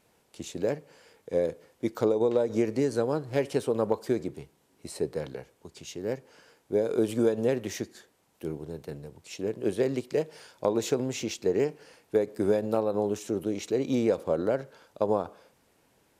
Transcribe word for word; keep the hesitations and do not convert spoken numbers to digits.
kişiler e, bir kalabalığa girdiği zaman herkes ona bakıyor gibi hissederler bu kişiler ve özgüvenler düşüktür bu nedenle bu kişilerin. Özellikle alışılmış işleri ve güvenli alan oluşturduğu işleri iyi yaparlar ama